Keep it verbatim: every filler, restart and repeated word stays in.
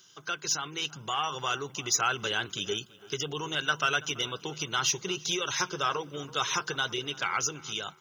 मक्का के सामने एक बाग वालों की मिसाल बयान की गई कि जब उन्होंने अल्लाह ताला की नेमतों की नाशुक्री की और हकदारों को उनका हक ना देने का आज़म किया